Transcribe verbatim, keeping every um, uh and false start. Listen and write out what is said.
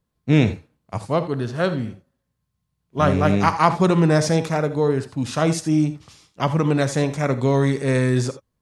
Mm. I fuck with this heavy. Like, mm. like I, I put him in that same category as Pooh Shiesty. I put him in that same category as